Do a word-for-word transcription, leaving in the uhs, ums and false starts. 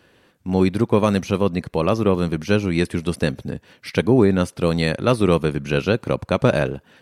Mój drukowany przewodnik po Lazurowym Wybrzeżu jest już dostępny. Szczegóły na stronie lazurowe wybrzeże kropka p l.